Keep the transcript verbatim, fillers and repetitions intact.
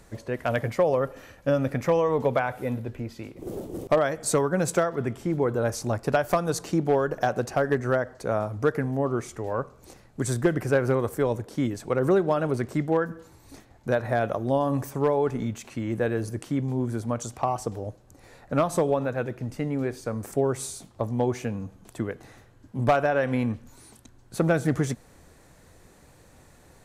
stick on a controller, and then the controller will go back into the P C. All right, so we're going to start with the keyboard that I selected. I found this keyboard at the Tiger Direct uh, brick and mortar store, which is good because I was able to feel all the keys. What I really wanted was a keyboard that had a long throw to each key, that is, the key moves as much as possible, and also one that had a continuous um, force of motion to it. By that I mean, sometimes when you push a